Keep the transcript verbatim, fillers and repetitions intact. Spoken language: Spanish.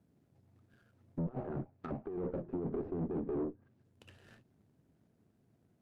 Vaya a Pedro Castillo, presidente del Perú.